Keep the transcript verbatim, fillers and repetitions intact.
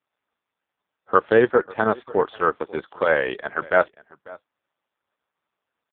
Her favorite tennis court surface is clay, and her best